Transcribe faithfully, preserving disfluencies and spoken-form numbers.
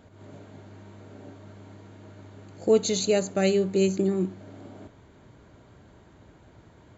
хочешь я спою песню